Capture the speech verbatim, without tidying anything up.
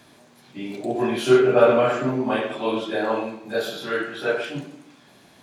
Being overly certain about a mushroom might close down necessary perception.